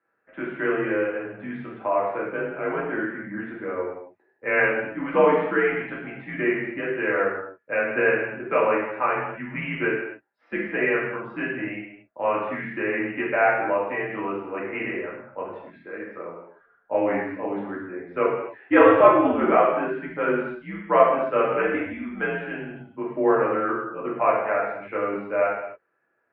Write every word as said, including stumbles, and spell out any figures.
to Australia and do some talks. I've been, I went there a few years ago, and it was always strange. It took me two days to get there, and then it felt like time. If you leave at six a.m. from Sydney on a Tuesday, and you get back in Los Angeles at like eight a.m. on a Tuesday, so always, always weird things. So yeah, let's talk a little bit about this, because you've brought this up, and I think you've mentioned before in other other podcasts and shows that